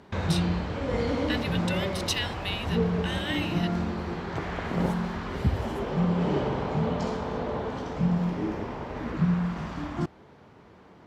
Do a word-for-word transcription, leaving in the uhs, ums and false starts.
And you went on to tell me that I had...